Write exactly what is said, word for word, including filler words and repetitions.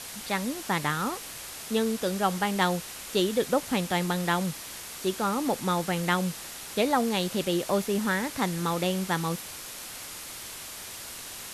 trắng và đỏ. Nhưng tượng rồng ban đầu chỉ được đúc hoàn toàn bằng đồng, chỉ có một màu vàng đồng, để lâu ngày thì bị oxy hóa thành màu đen và màu